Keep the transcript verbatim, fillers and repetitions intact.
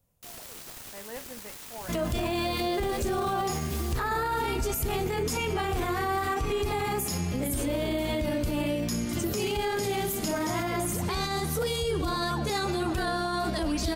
They lived in Victoria. Go in the door. I just can't contain my happiness. Is it okay to feel this blessed? As we walk down the road that we just